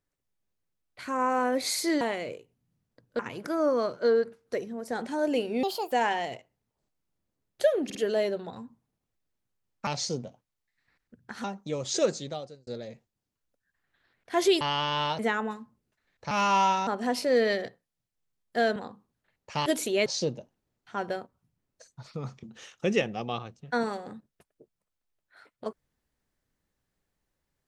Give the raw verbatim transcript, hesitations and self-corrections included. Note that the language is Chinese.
它是在哪一个？呃，等一下，我想它的领域是在政治类的吗？它是的，它有涉及到政治类。它是一个国它家吗？它啊，它是呃吗？一它个企业。是的，好的。很简单吧？好像嗯。